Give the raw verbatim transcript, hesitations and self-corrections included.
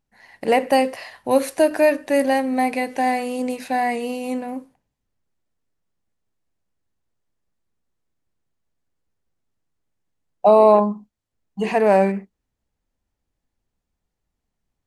اللي هي بتاعت وافتكرت لما جت عيني في عينه. اه، دي حلوة قوي.